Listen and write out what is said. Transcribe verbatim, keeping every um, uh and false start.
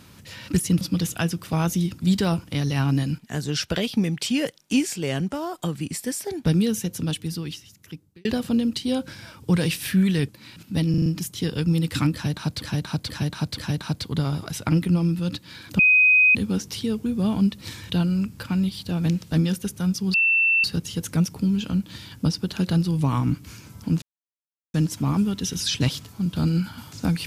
Ein bisschen muss man das also quasi wieder erlernen. Also sprechen mit dem Tier ist lernbar, aber wie ist das denn? Bei mir ist es jetzt zum Beispiel so, ich kriege Bilder von dem Tier oder ich fühle, wenn das Tier irgendwie eine Krankheit hat, hat, hat, hat, hat, hat oder es angenommen wird, dann über das Tier rüber und dann kann ich da, wenn bei mir ist das dann so, das hört sich jetzt ganz komisch an, aber es wird halt dann so warm. Und wenn es warm wird, ist es schlecht und dann sage ich,